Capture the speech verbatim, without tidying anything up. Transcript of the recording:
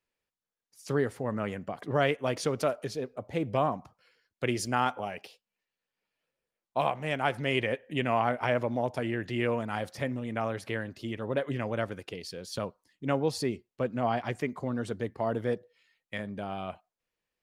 three or four million bucks, right? Like, so it's a, it's a pay bump, but he's not like, oh man, I've made it. You know, I, I have a multi-year deal and I have ten million dollars guaranteed or whatever, you know, whatever the case is. So, you know, we'll see, but no, I, I think corner's a big part of it. And, uh,